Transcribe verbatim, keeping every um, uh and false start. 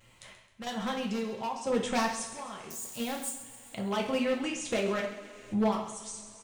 That honeydew also attracts flies, ants, and likely your least favorite, wasps.